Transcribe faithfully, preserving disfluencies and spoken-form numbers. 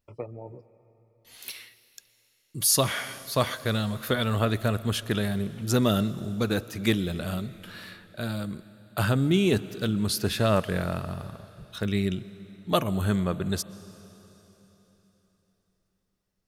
في الموضوع. صح، صح كلامك فعلًا، وهذه كانت مشكلة يعني زمان وبدأت تقِل الآن. آمم، أهمية المستشار يا خليل مرّة مهمة بالنسبة